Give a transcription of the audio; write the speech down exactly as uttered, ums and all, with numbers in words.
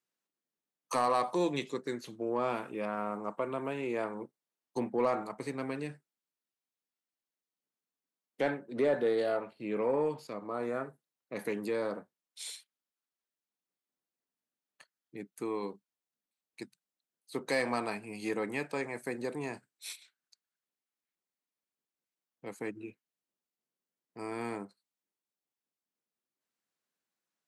Kalau aku ngikutin semua yang, apa namanya, yang kumpulan, apa sih namanya? Kan dia ada yang hero sama yang Avenger. Itu. Kit suka yang mana? Yang hero-nya atau yang Avenger-nya? Avenger. Ah.